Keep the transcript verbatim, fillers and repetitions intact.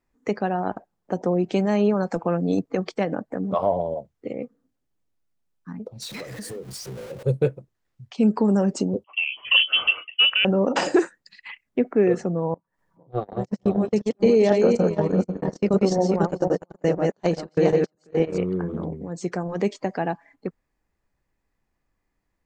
ってからだといけないようなところに行っておきたいなって思っあて、はい。あ、確かにそうですね。健康なうちに。あの、よくその、ああ、仕事的で、あとその、仕事もまあ、例えば退職やるっうて、あの、ん。まあ、時間はできたから、